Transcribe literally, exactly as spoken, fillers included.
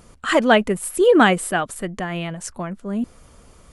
"I'd like to see myself," said Diana scornfully.